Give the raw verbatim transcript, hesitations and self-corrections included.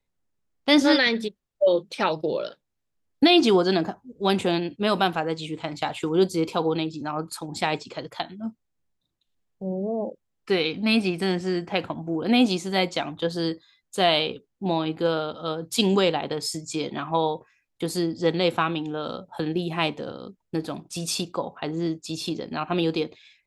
但是那一集就跳过了。那一集我真的看完全没有办法再继续看下去，我就直接跳过那一集，然后从下一集开始看了。哦，对，那一集真的是太恐怖了。那一集是在讲就是在某一个呃近未来的世界，然后就是人类发明了很厉害的那种机器狗还是机器人，然后他们有点